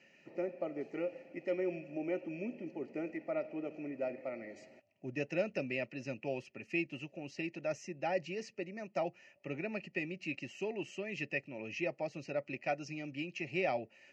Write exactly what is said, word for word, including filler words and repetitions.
Importante para o Detran e também um momento muito importante para toda a comunidade paranaense. O Detran também apresentou aos prefeitos o conceito da cidade experimental, programa que permite que soluções de tecnologia possam ser aplicadas em ambiente real.